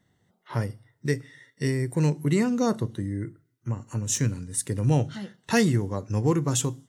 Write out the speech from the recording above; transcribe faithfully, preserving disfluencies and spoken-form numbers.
はい。で、えー、このウリアンガートという、まあ、あの州なんですけども、はい、太陽が昇る場所っ